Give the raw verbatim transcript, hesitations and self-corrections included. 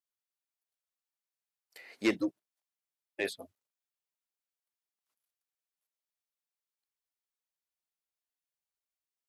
Y en tu, eso.